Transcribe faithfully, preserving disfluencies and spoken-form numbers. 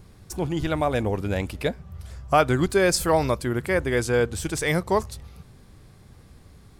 is nog niet helemaal in orde, denk ik, hè? Ah, de route is veranderd natuurlijk, hè. Er is, uh, de stoet is ingekort.